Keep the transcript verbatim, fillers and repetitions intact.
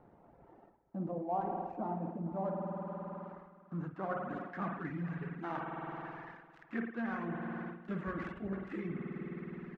And the light shineth in darkness, and the darkness comprehended it not. Skip down to verse fourteen.